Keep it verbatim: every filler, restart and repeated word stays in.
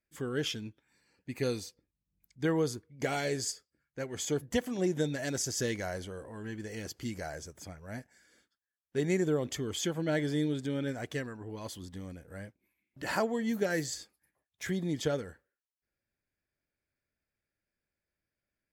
fruition because there was guys that were surfed differently than the N S S A guys or, or maybe the A S P guys at the time, right? They needed their own tour. Surfer Magazine was doing it. I can't remember who else was doing it, right? How were you guys treating each other?